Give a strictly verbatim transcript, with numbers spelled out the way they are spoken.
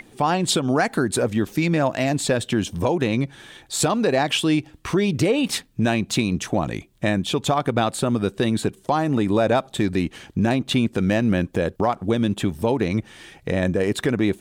find some records of your female ancestors voting, some that actually predate nineteen twenty. And she'll talk about some of the things that finally led up to the nineteenth Amendment that brought women to voting. And uh, it's going to be a